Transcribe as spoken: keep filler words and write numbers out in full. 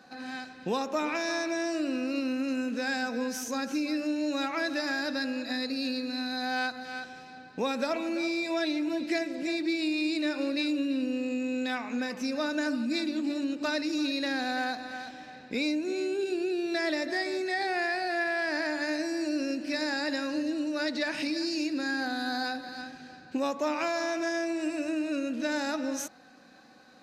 وطعاما ذا غصة وعذابا أليما وذرني والمكذبين أولي النعمة ومهلهم قليلا إن لدينا أنكالا وجحيما وطعاما ذا غصة